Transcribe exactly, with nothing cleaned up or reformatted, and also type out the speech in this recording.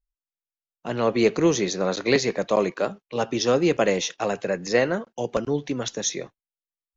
En el Viacrucis de l'Església Catòlica, l'episodi apareix a la tretzena o penúltima estació.